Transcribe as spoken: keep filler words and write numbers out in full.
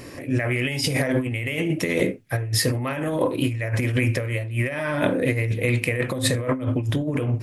La violencia es algo inherente al ser humano y la territorialidad, el, el querer conservar una cultura, un